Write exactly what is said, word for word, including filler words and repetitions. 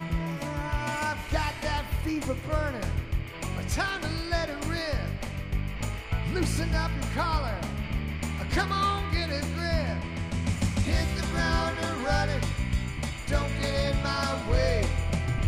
I've got that fever burning, time to let it rip. Loosen up your collar, come on, get a grip. Hit the ground and run it, don't get in my way.